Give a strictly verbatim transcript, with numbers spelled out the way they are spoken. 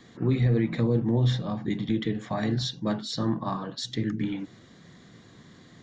We have recovered most of the deleted files, but some are still being